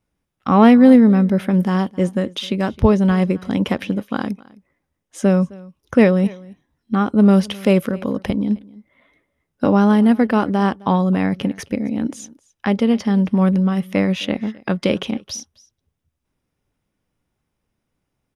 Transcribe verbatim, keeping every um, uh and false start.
All I really remember from that is that she got poison ivy playing capture the flag. So, clearly, not the most favorable opinion. But while I never got that all-American experience, I did attend more than my fair share of day camps.